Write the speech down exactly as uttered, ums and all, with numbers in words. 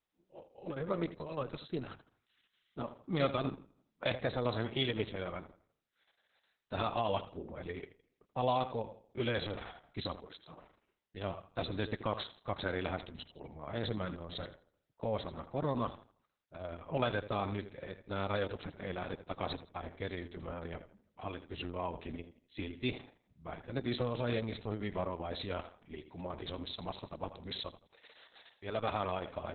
Ole hyvä Mikko, aloita sinä. No, minä otan ehkä sellaisen ilmiselvän tähän alkuun, eli palaako yleisö kisapuistoon? Ja tässä on tietysti kaksi, kaksi eri lähestymiskulmaa. Ensimmäinen on se K-sana korona. Ö, oletetaan nyt, että nämä rajoitukset ei lähde takaisinpäin keriytymään ja hallit pysyy auki, niin silti väitän, että iso osa jengistä on hyvin varovaisia liikkumaan isommissa massatapahtumissa vielä vähän aikaa.